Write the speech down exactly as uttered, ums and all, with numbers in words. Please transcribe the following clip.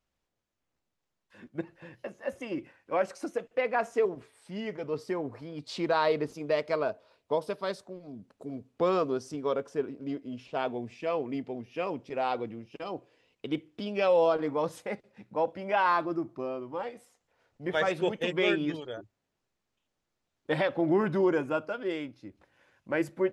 Assim, eu acho que se você pegar seu fígado, seu rim e tirar ele assim, daquela. Igual você faz com, com um pano, assim, agora que você li- enxágua um chão, limpa um chão, tira a água de um chão, ele pinga óleo, igual você, igual pinga a água do pano. Mas me Vai faz muito escorrer bem isso. gordura. É, com gordura, exatamente. Mas por,